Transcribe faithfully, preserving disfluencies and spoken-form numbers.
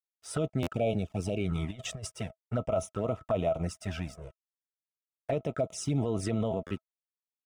сотни крайних озарений вечности на просторах полярности жизни. Это как символ земного предела.